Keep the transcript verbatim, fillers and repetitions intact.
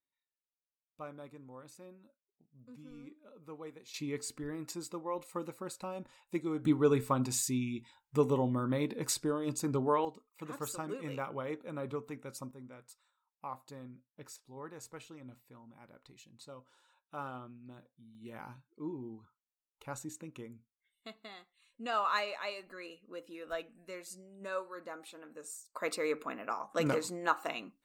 by Megan Morrison, the mm-hmm. the way that she experiences the world for the first time. I think it would be really fun to see The Little Mermaid experiencing the world for the Absolutely. first time in that way. And I don't think that's something that's often explored, especially in a film adaptation. So, um, yeah. Ooh, Cassie's thinking. No, I, I agree with you. Like, there's no redemption of this criteria point at all. Like, no. There's nothing.